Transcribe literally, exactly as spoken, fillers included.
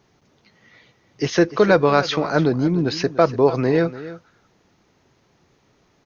Et cette collaboration anonyme ne s'est pas bornée